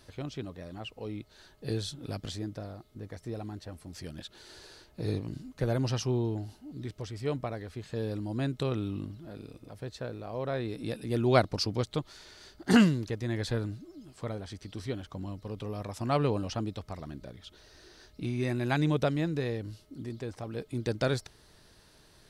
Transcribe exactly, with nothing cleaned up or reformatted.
sino que además hoy es la presidenta de Castilla-La Mancha en funciones. Eh, quedaremos a su disposición para que fije el momento, el, el, la fecha, la hora y, y, y el lugar, por supuesto, que tiene que ser fuera de las instituciones, como por otro lado razonable, o en los ámbitos parlamentarios. Y en el ánimo también de, de intentar